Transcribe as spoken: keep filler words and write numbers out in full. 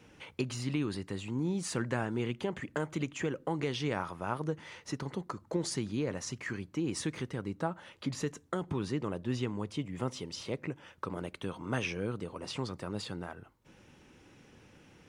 Exilé aux États-Unis, soldat américain puis intellectuel engagé à Harvard, c'est en tant que conseiller à la sécurité et secrétaire d'État qu'il s'est imposé dans la deuxième moitié du vingtième siècle comme un acteur majeur des relations internationales.